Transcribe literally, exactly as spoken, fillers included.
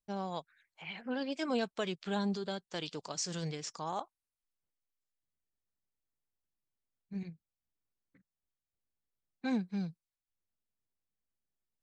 あ、えー古着でもやっぱりブランドだったりとかするんですか？うん。うん、うん。